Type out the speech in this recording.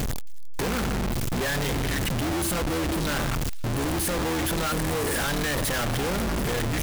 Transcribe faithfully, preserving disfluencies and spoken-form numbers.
Değil mi? Yani duygusal boyutuna duygusal boyutuna anne, anne şey yapıyor, e, güç